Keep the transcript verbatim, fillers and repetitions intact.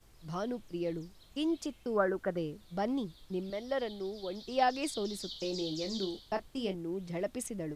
ಭಾನುಪ್ರಿಯಳು ಕಿಂಚಿತ್ತೂ ಅಳುಕದೆ, ಬನ್ನಿ, ನಿಮ್ಮೆಲ್ಲರನ್ನೂ ಒಂಟಿಯಾಗೇ ಸೋಲಿಸುತ್ತೇನೆ ಎಂದು ಕತ್ತಿಯನ್ನು ಝಳಪಿಸಿದಳು.